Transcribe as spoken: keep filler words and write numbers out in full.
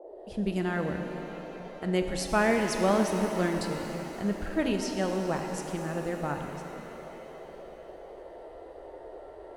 We can begin our work. And they perspired as well as they had learned to, and the prettiest yellow wax came out of their bodies.